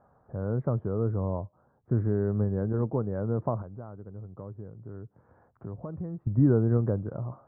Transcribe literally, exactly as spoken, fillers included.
以前上学的时候，就是每年就是过年的放寒假，就感觉很高兴，就是就是欢天喜地的那种感觉哈。